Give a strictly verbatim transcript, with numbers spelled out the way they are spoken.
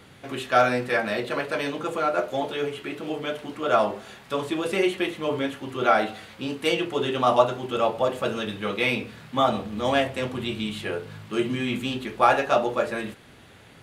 para os caras na internet, mas também nunca foi nada contra, eu respeito o movimento cultural. Então se você respeita os movimentos culturais e entende o poder de uma roda cultural pode fazer na vida de alguém, mano, não é tempo de rixa. dois mil e vinte quase acabou com a cena de...